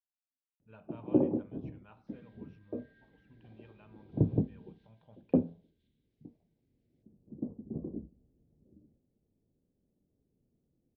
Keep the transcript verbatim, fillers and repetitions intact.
La parole est à Monsieur Marcel Rogemont, pour soutenir l'amendement numéro cent trente-quatre.